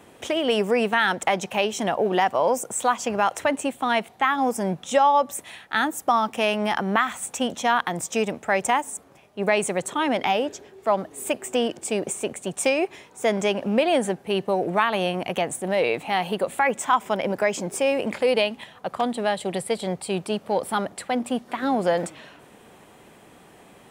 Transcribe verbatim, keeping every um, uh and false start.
Completely revamped education at all levels, slashing about twenty-five thousand jobs and sparking maths teacher and student protests. He raised the retirement age from sixty to sixty-two, sending millions of people rallying against the move. He got very tough on immigration too, including a controversial decision to deport some twenty thousand